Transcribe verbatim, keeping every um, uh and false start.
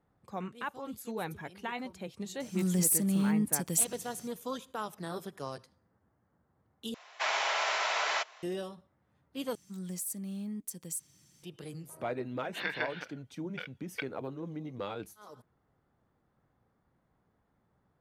kommen ab und zu ein paar kleine technische Hilfsmittel zum Einsatz. Etwas, was mir furchtbar auf Nerven geht. Ich höre wieder Listening to this. Die Prinzen. Bei den meisten Frauen stimmt Tuning ein bisschen, aber nur minimal.